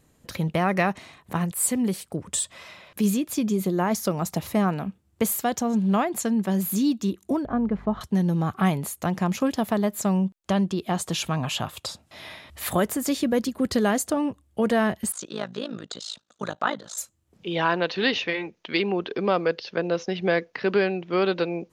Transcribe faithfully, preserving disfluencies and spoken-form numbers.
Katrin Berger waren ziemlich gut. Wie sieht sie diese Leistung aus der Ferne? Bis zweitausendneunzehn war sie die unangefochtene Nummer eins. Dann kam Schulterverletzung, dann die erste Schwangerschaft. Freut sie sich über die gute Leistung oder ist sie eher wehmütig? Oder beides? Ja, natürlich schwingt Wehmut immer mit. Wenn das nicht mehr kribbeln würde, dann